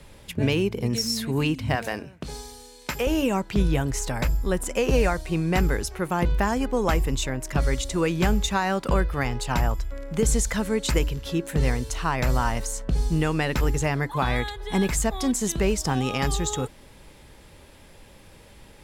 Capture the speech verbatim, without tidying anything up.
Made in sweet heaven. A A R P Young Start lets A A R P members provide valuable life insurance coverage to a young child or grandchild. This is coverage they can keep for their entire lives. No medical exam required, and acceptance is based on the answers to a